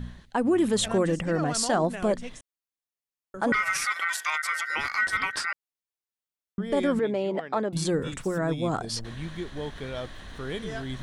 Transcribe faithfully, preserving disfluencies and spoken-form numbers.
I would have escorted her myself, but... better remain unobserved where I was. When you get woken up for any reason,